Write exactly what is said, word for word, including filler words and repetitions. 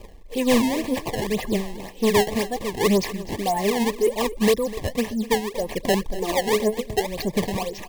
He renewed his Polish warrior. He recovered his innocent smile, and with the odd middle purpose and visit of the temple of the spirit of his voice.